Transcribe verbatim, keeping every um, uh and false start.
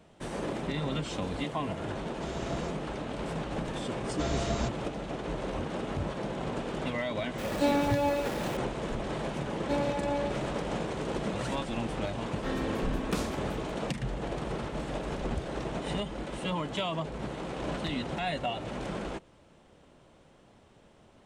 因为我的手机放哪儿了？手机不行，一会儿要玩手机。我包子弄出来哈。行，睡会儿觉吧，这雨太大了。